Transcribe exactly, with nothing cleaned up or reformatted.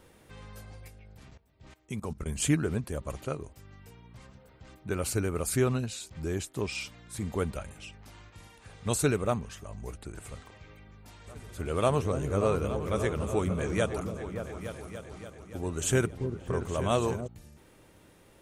incomprensiblemente apartado de las celebraciones de estos cincuenta años. No celebramos la muerte de Franco. Celebramos la llegada de la democracia, que no fue inmediata. Hubo de ser proclamado